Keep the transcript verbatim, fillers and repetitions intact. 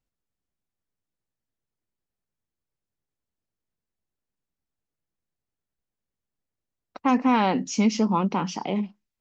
看看秦始皇长啥样。